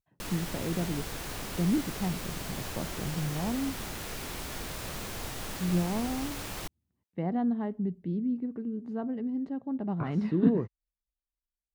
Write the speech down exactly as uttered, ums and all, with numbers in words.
Michael W. Der nie bekannt, ich kann das vorstellen. Den Norden. Ja. Wäre dann halt mit Baby gesammelt im Hintergrund, aber rein. Ach so.